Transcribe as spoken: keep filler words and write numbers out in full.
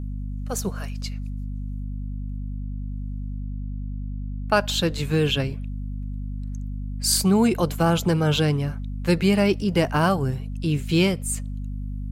Posłuchajcie. Patrzeć wyżej. Snuj odważne marzenia, wybieraj ideały i wiedz,